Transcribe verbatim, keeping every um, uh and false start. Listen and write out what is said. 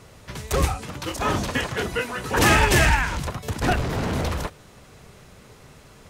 The first hit has been recorded!